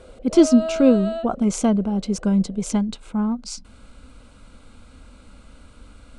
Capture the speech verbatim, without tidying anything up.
It isn't true what they said about his going to be sent to France.